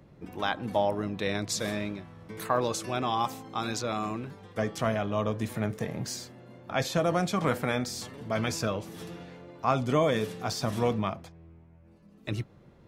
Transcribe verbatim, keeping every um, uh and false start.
Latin ballroom dancing. Carlos went off on his own. I tried a lot of different things. I shot a bunch of reference by myself. I'll draw it as a roadmap. And he